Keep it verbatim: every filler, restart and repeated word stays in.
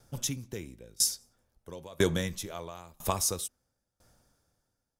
tinteiras. Provavelmente Alá faça